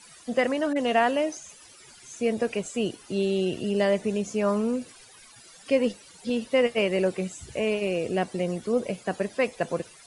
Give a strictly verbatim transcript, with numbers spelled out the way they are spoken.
En términos generales, siento que sí. Y, y la definición que dijiste de, de lo que es eh, la plenitud está perfecta, porque